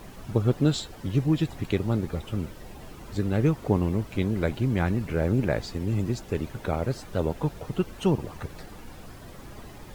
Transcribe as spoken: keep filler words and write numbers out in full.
بہٕ ہیوتنس یہِ بوٗزِتھ فِکر مند گژھُن زِ نوٮ۪و قونوٗنو کِنۍ لگہِ میانہِ ڈرایونگ لائسنہِ ہٕندِس طریقہٕ کارس توقع کھۄتہٕ ژوٚر وقت۔